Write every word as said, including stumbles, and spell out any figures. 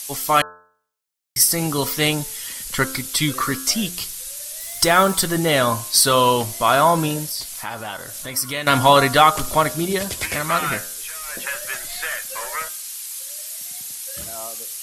will find a single thing to, to critique down to the nail. So, by all means, have at her. Thanks again. I'm Holiday Doc with Quantic Media, and I'm out of here.